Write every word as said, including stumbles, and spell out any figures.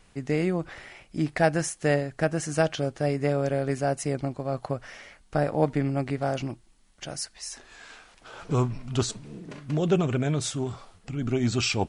ideju i kada ste, kada se začela ta ideja o realizaciji jednog ovako pa obimnog i važnog časopisa? Dos, moderna vremena su prvi broj izašao